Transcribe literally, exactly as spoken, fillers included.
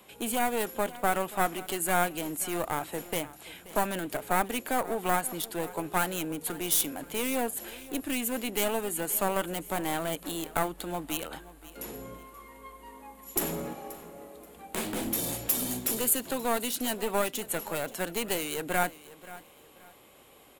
izjavio je portparol fabrike za agenciju A F P. Pomenuta fabrika u vlasništvu je kompanije Mitsubishi Materials i proizvodi delove za solarne panele i automobile. Desetogodišnja devojčica koja tvrdi da ju je brat